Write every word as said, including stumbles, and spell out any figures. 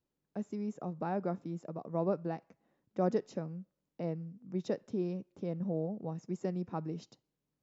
a series of biographies about Robert Black, Georgette Chen and Richard Tay Tian Hoe was recently published